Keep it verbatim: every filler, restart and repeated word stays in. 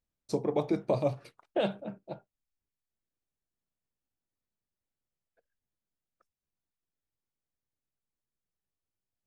Só para bater papo.